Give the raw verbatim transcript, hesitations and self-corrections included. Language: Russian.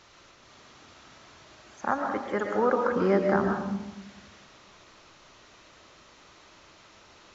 санкт-петербург летом